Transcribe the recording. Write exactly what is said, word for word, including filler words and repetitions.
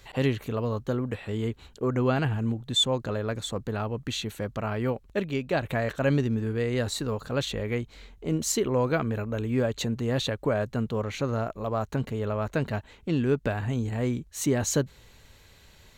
xiriirkii labada dal u dhexeeyey oo dhowaanahan mugdi soo galay laga soo bilaabo bishii febraayo. ergey gaarka ee qaramada midoobey ayaa sidoo kale sheegay in si looga miro dhaliyo ajendayaasha ku aadan doorashada labaatanka iyo labaatanka in loo baahan yahay siyaasad